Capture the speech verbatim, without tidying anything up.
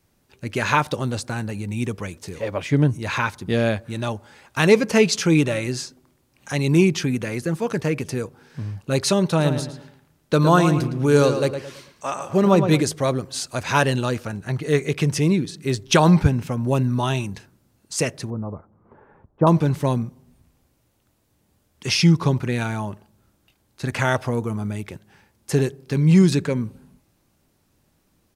Like, you have to understand that you need a break too. Yeah, we're human. You have to be, yeah. you know. And if it takes three days and you need three days, then fucking take it too. Mm. Like, sometimes the, the mind, mind will, like, like uh, one of my biggest problems I've had in life, and, and it, it continues, is jumping from one mind set to another. Jumping from the shoe company I own, to the car program I'm making, to the, the music I'm